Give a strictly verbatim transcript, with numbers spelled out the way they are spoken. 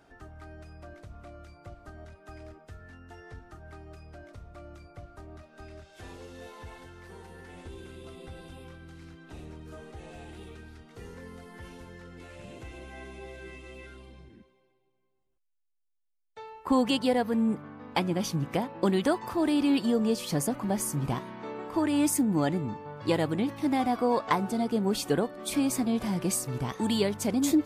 고객 여러분, 안녕하십니까? 오늘도 코레일을 이용해 주셔서 고맙습니다. 코레일 승무원은 여러분을 편안하고 안전하게 모시도록 최선을 다하겠습니다. 우리 열차는 춘